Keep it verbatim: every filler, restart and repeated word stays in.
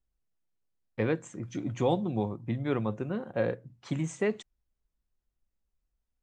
Evet, Jo- John mu? Bilmiyorum adını. Ee, kilise